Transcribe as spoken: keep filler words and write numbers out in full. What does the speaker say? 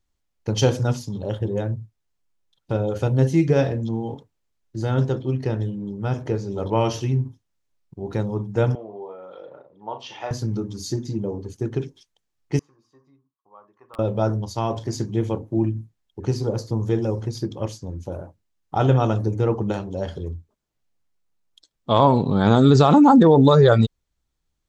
كان شايف نفسه من الآخر يعني. ف- فالنتيجة إنه زي ما أنت بتقول كان المركز ال أربعة وعشرين، وكان قدامه آه، ماتش حاسم ضد السيتي لو تفتكر. كسب السيتي، وبعد كده بعد ما صعد كسب ليفربول، وكسب استون فيلا، وكسب ارسنال، فعلم على انجلترا كلها من الاخر يعني. اه يعني انا اللي زعلان عليه والله يعني.